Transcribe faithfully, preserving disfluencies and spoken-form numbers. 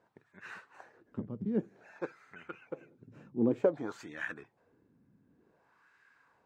Kapatıyor. Ulaşamıyorsun yani.